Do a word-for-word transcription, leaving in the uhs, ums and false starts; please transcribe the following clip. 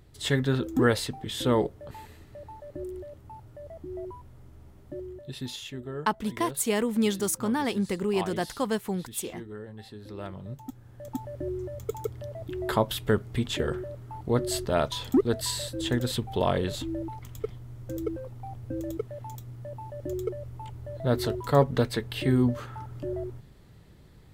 check the recipe. So this is sugar. Aplikacja również doskonale integruje dodatkowe funkcje. Cups per pitcher. What's that? Let's check the supplies. That's a cup, that's a cube.